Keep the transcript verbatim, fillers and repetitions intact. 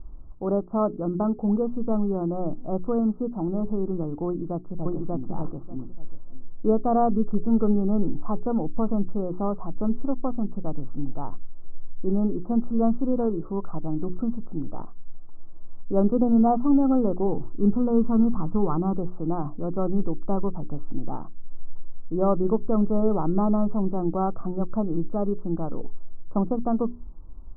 올해 첫 연방공개시장위원회 에프오엠씨 정례회의를 열고 이같이 밝혔습니다. 이에 따라 미 기준금리는 사 점 오 퍼센트에서 사 점 칠오 퍼센트가 됐습니다. 이는 이천칠년 십일월 이후 가장 높은 수치입니다. 연준은 이날 성명을 내고 인플레이션이 다소 완화됐으나 여전히 높다고 밝혔습니다. 이어 미국 경제의 완만한 성장과 강력한 일자리 증가로 정책당국